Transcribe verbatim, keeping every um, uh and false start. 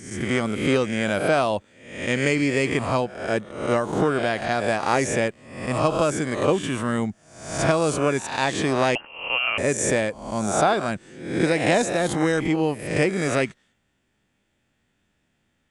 to be on the field in the N F L, and maybe they can help uh, our quarterback have that eye set and help us in the coach's room tell us what it's actually like headset on the sideline. Because I guess that's where people have taken this, like,